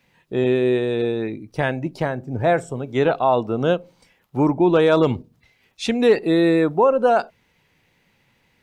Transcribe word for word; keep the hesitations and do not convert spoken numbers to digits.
e, kendi kentini, Herson'u geri aldığını vurgulayalım. Şimdi e, bu arada